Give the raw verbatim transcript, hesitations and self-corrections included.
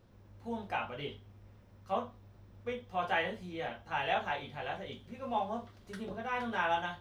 พุ่งกลับมาดิเขาไม่พอใจทันทีอ่ะถ่ายแล้วถ่ายอีกถ่ายแล้วถ่ายอีกพี่ก็มองว่าจริงๆมันก็ได้ตั้งนานแล้วนะ